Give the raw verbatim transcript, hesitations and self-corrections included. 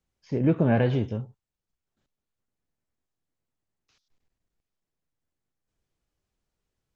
Sì, lui come ha reagito?